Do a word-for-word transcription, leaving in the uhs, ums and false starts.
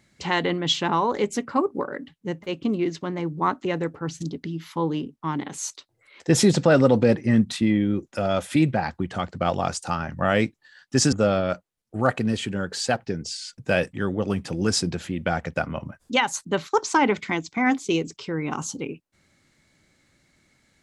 Ted and Michelle, it's a code word that they can use when they want the other person to be fully honest. This seems to play a little bit into the feedback we talked about last time, right? This is the recognition or acceptance that you're willing to listen to feedback at that moment. Yes. The flip side of transparency is curiosity.